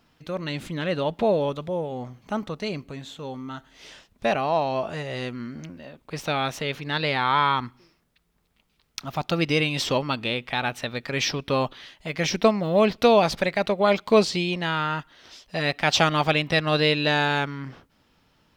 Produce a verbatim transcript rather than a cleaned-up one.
torna in finale dopo, dopo tanto tempo, insomma. Però ehm, questa serie finale ha, ha fatto vedere, insomma, che Karatsev è cresciuto, è cresciuto molto, ha sprecato qualcosina, eh, Kachanov all'interno del, ehm,